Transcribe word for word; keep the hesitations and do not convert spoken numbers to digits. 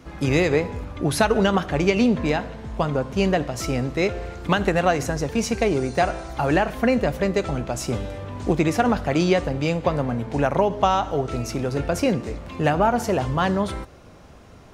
Y debe usar una mascarilla limpia cuando atienda al paciente, mantener la distancia física y evitar hablar frente a frente con el paciente. Utilizar mascarilla también cuando manipula ropa o utensilios del paciente. Lavarse las manos